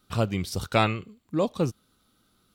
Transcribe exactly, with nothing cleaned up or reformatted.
אחד עם שחקן לא כזה